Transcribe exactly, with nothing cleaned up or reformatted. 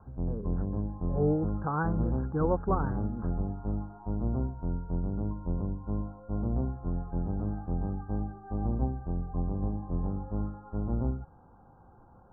Hey, old time is still a-flying.